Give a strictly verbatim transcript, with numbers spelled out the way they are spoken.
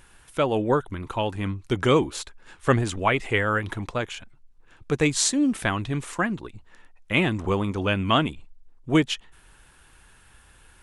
Fellow workmen called him the Ghost, from his white hair and complexion, but they soon found him friendly and willing to lend money, which